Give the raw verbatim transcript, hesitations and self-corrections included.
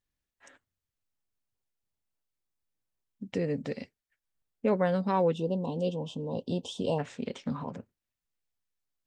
对对对，要不然的话，我觉得买那种什么 E T F 也挺好的。